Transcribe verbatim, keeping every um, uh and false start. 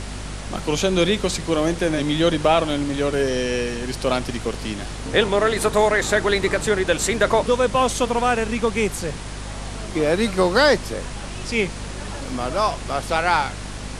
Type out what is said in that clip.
Ma conoscendo Enrico sicuramente nei migliori bar o nei migliori ristoranti di Cortina. Il moralizzatore segue le indicazioni del sindaco. Dove posso trovare Enrico Ghezze? Enrico Ghezze? Sì. Ma no, ma sarà